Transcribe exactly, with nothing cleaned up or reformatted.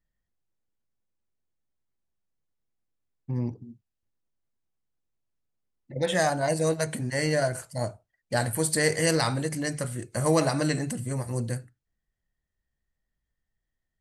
مم. يا باشا انا عايز اقول لك ان هي اخت- يعني فزت، هي هي اللي عملت لي الانترفيو، هو اللي عمل لي الانترفيو محمود ده.